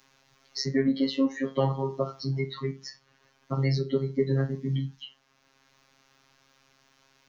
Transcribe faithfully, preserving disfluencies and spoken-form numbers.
Ces publications furent en grande partie détruites par les autorités de la République.